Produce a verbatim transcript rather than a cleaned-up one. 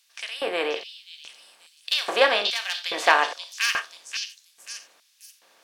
credere. E ovviamente avrà pensato: ah,